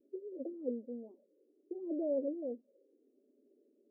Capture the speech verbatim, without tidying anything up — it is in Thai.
ไม่ได้จริงๆอ่ะไม่เอาเบอร์เขาเลย